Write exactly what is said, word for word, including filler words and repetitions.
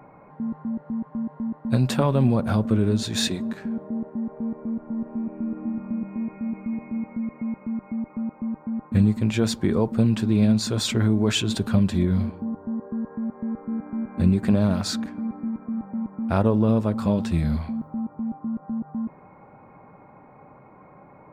and tell them what help it is you seek. And you can just be open to the ancestor who wishes to come to you. And you can ask, out of love I call to you.